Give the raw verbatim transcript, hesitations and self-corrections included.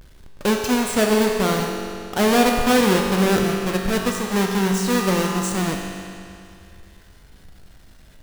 eighteen seventy-five, I led a party up the mountain for the purpose of making a survey of the site.